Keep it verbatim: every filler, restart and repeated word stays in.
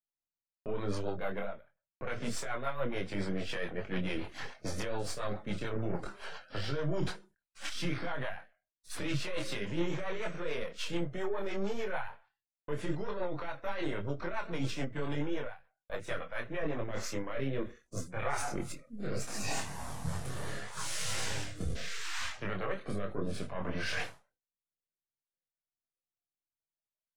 Он из Волгограда. Профессионалами этих замечательных людей сделал Санкт-Петербург. Живут в Чикаго. Встречайте, великолепные чемпионы мира по фигурному катанию, двукратные чемпионы мира. Татьяна Татьмянина, Максим Маринин. Здравствуйте. Здравствуйте. Теперь давайте познакомимся поближе.